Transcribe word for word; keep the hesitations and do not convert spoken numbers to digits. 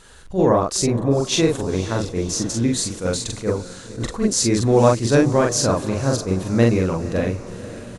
Horat seemed more cheerful than he has been since Lucy first took ill, and Quincy is more like his own bright self than he has been for many a long day.